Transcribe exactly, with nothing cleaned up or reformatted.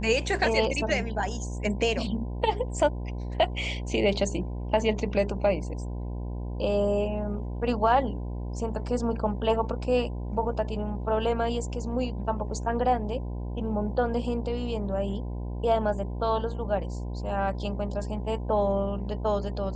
De hecho, es casi el Eh, triple de son, mi país entero. son- sí, de hecho sí, casi el triple de tus países. Eh, pero igual, siento que es muy complejo porque Bogotá tiene un problema y es que es muy, tampoco es tan grande, tiene un montón de gente viviendo ahí y además de todos los lugares. O sea, aquí encuentras gente de todo, de todos, de todos